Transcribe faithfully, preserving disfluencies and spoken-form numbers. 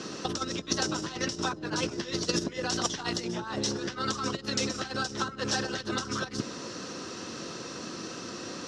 Auf Sonne gibt es einfach einen Fakt, denn eigentlich ist mir das auch scheißegal. Ich bin immer noch am Rätsel, mir gefällt, was kam, denn leider Leute machen Praxis.